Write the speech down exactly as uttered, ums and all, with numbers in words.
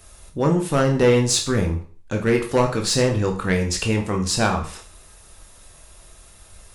One fine day in spring, a great flock of sandhill cranes came from the south.